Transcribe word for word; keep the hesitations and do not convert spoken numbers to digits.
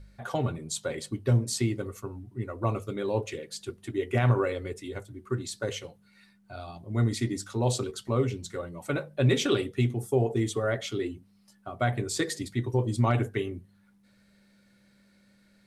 common in space. We don't see them from, you know, run-of-the-mill objects. To, to be a gamma ray emitter, you have to be pretty special. Um, and when we see these colossal explosions going off, and initially people thought these were actually, uh, back in the sixties, people thought these might have been